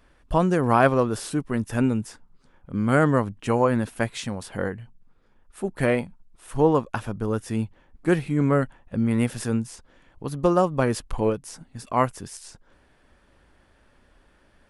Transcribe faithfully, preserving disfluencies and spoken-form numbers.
Upon the arrival of the superintendent, a murmur of joy and affection was heard. Fouquet, full of affability, good humour, and munificence, was beloved by his poets, his artists,